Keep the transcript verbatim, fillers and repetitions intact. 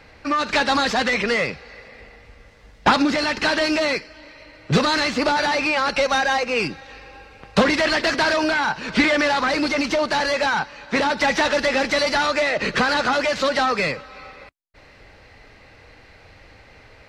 मौत का तमाशा देखने। आप मुझे लटका देंगे, जुबान ऐसी बाहर आएगी, आंखें बाहर आएगी, थोड़ी देर लटकता रहूंगा, फिर ये मेरा भाई मुझे नीचे उतार देगा, फिर आप चर्चा करते घर चले जाओगे, खाना खाओगे, सो जाओगे।